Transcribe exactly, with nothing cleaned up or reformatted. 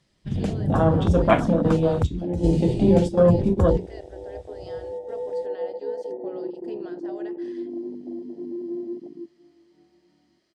um, which is approximately uh, two hundred fifty or so people.